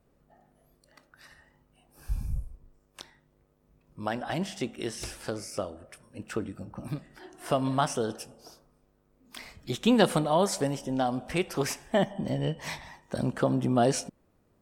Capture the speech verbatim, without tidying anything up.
Mein Einstieg ist versaut, Entschuldigung, vermasselt. Ich ging davon aus, wenn ich den Namen Petrus nenne, dann kommen die meisten